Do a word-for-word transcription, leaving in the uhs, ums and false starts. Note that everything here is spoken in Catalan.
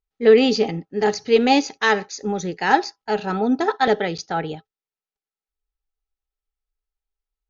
L'origen dels primers arcs musicals es remunta a la prehistòria.